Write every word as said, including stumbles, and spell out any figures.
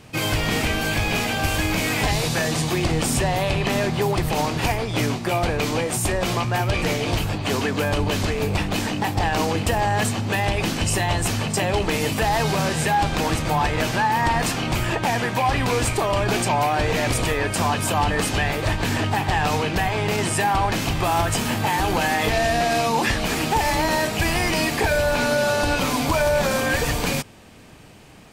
Same uniform, hey, you gotta listen my melody. You'll be real with me, and it does make sense. Tell me there was a voice point of that. Everybody was toilet-toid, and stereotypes on his mate, and we made his own, but anyway, you have been a